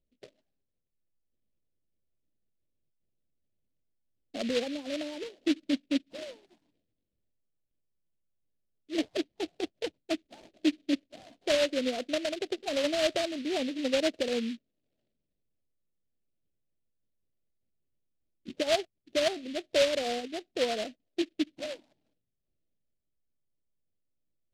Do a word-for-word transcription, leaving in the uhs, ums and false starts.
هو بيغني علينا يعني؟ خلاص يعني أتمنى إن أنت تسمع الأغنية وتعمل بيها مش مجرد كلام. شايف شايف جبت ورا جبت ورا